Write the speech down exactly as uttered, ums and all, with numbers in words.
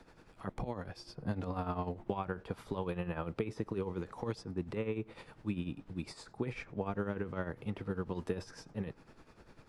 are porous and allow water to flow in and out. Basically, over the course of the day, we we squish water out of our intervertebral discs, and it